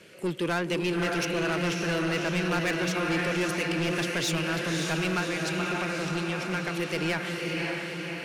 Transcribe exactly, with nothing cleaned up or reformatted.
cultural de mil metros cuadrados, pero donde también va a haber dos auditorios de quinientas personas, donde también va a haber espacio para los niños, una cafetería.